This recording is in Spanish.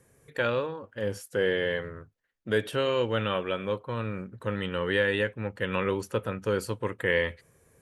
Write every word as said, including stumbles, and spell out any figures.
complicado, este, de hecho, bueno, hablando con, con mi novia, ella como que no le gusta tanto eso porque